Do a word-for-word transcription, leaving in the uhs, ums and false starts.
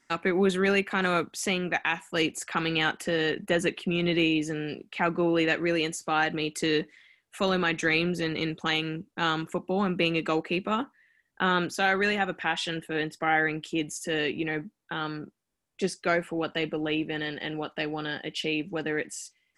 up, it was really kind of seeing the athletes coming out to desert communities and Kalgoorlie that really inspired me to follow my dreams in, in playing um, football and being a goalkeeper. Um, so I really have a passion for inspiring kids to, you know, um, just go for what they believe in and, and what they want to achieve, whether it's